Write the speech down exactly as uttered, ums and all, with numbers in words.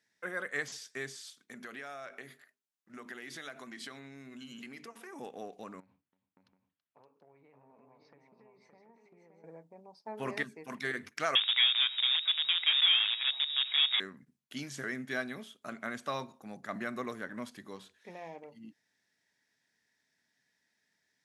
Es, es, en teoría, es lo que le dicen la condición limítrofe o, o, o no. O- Oye, no, no sé si le dicen así, de verdad que no sabría Porque, decirte. porque claro, quince, veinte años han, han estado como cambiando los diagnósticos Claro. y